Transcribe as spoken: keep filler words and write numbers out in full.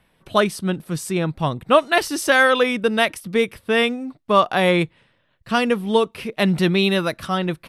placement for C M Punk. Not necessarily the next big thing, but a kind of look and demeanor that kind of